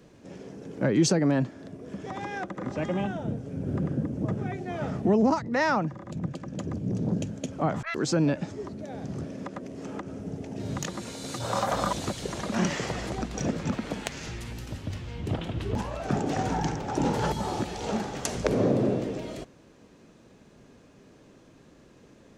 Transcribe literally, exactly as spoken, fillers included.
All right, you're second man. Yeah, second man? Right now. We're locked down. All right, we're sending it.